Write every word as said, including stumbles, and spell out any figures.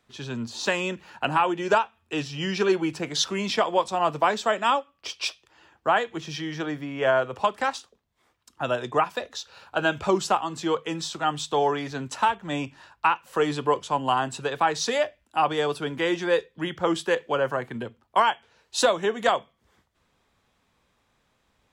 which is insane. And how we do that is usually we take a screenshot of what's on our device right now, right, which is usually the uh, the podcast. I like the graphics, and then post that onto your Instagram stories and tag me at Fraser Brooks Online so that if I see it, I'll be able to engage with it, repost it, whatever I can do. All right, so here we go.